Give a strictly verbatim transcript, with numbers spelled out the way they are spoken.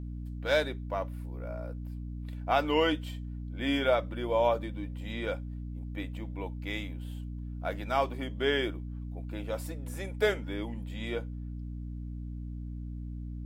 Pere papo furado. À noite, Lira abriu a ordem do dia, impediu bloqueios. Aguinaldo Ribeiro, com quem já se desentendeu um dia,